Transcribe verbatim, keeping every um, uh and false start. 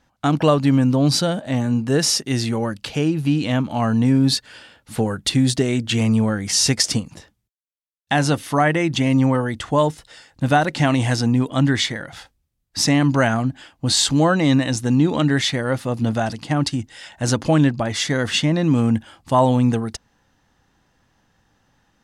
I'm Claudio Mendonça, and this is your K V M R News for Tuesday, January sixteenth. As of Friday, January twelfth, Nevada County has a new undersheriff. Sam Brown was sworn in as the new undersheriff of Nevada County as appointed by Sheriff Shannon Moon following the retirement.